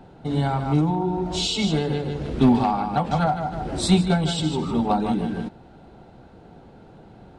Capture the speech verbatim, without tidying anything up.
nhà miếu xí về đồ hà nóc ra xí can xí đồ đồ bà đi